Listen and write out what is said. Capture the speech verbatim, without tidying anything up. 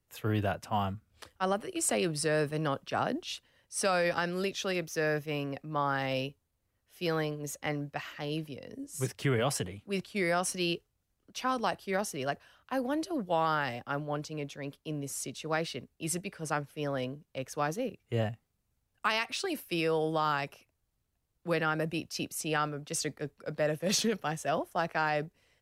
through that time. I love that you say observe and not judge. So I'm literally observing my feelings and behaviours. With curiosity. With curiosity, childlike curiosity. Like, I wonder why I'm wanting a drink in this situation. Is it because I'm feeling X, Y, Z? Yeah. I actually feel like when I'm a bit tipsy, I'm just a, a, a better version of myself. Like I